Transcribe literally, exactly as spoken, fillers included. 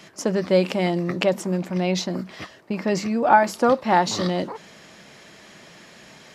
so that they can get some information, because you are so passionate